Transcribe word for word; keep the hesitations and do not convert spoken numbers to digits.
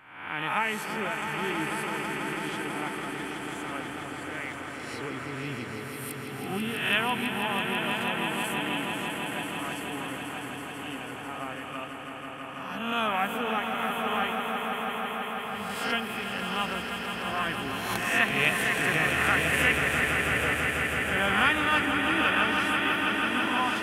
eine heiße I don't know, I feel like I feel like strengthening another rival. Yeah, yeah. You know, how do you like to do that?